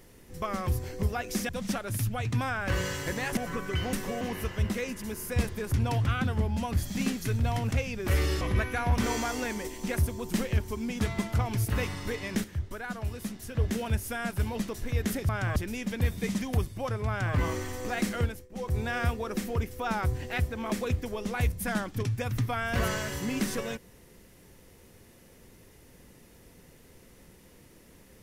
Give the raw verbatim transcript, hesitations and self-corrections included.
bombs who like shit, they'll try to swipe mine. And that's all cause the rules of engagement says there's no honor amongst thieves and known haters. Like I don't know my limit, guess it was written for me to become snake bitten. But I don't listen to the warning signs and most will pay attention. And even if they do, it's borderline. Black Ernest Borg nine with a forty-five, acting my way through a lifetime till death finds me chilling.